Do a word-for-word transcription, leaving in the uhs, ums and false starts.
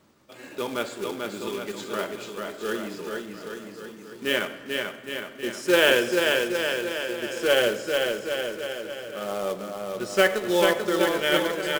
Don't mess with it. Don't mess with it. It'll get scratched. Very easy. Very easy. Very easy. Now, now, now. It says. It says. It says. Um, the second law of thermodynamics.